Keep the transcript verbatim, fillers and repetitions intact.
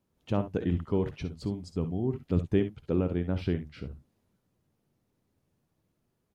Chanta il cor chanzuns d'amur dal temp dalla renaschentscha.